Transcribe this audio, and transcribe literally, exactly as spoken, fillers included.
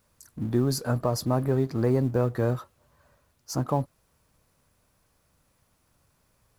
douze impasse Marguerite Leyenberger, cinquante